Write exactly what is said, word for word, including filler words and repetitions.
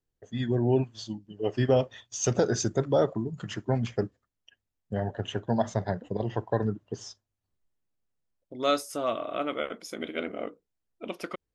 في وير وولفز، وبيبقى في بقى الستات الستات بقى كلهم كان شكلهم مش حلو، يعني ما كانش شكلهم احسن حاجه، فده اللي فكرني بالقصه. والله لسه أنا باحب سمير غانم أوي. أنا افتكرت